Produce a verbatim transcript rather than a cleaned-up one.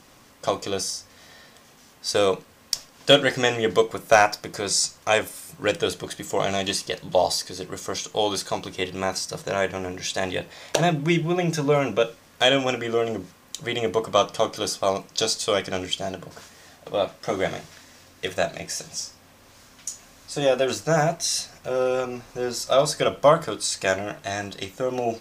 calculus. So don't recommend me a book with that, because I've read those books before and I just get lost because it refers to all this complicated math stuff that I don't understand yet. And I'd be willing to learn, but I don't want to be learning, reading a book about calculus well, just so I can understand a book about programming, if that makes sense. So yeah, there's that. Um, there's I also got a barcode scanner and a thermal